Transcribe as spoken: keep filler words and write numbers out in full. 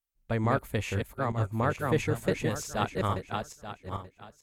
by Mark Fisher from mark fisher fitness dot com.